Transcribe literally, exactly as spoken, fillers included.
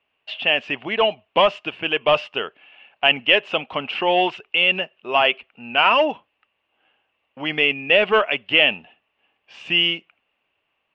chance. If we don't bust the filibuster and get some controls in like now, we may never again see